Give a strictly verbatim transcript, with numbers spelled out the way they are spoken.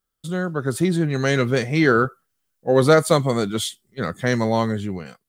Because he's in your main event here, or was that something that just, you know, came along as you went?